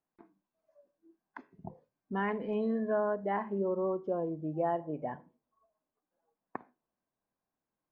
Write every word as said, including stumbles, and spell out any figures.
من این را ده یورو جای دیگر دیدم.